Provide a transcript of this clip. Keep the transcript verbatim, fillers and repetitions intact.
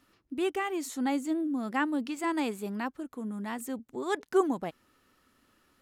बे गारि सुनायजों मोगा मोगि जानाय जेंनाफोरखौ नुना जोबोद गोमोबाय।